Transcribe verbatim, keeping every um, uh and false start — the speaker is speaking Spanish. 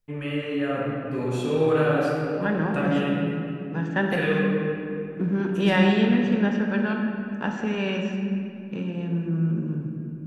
y media, dos horas. Ah, no, pues También bastante. creo, Ujú. Y ahí en el gimnasio, perdón, haces em,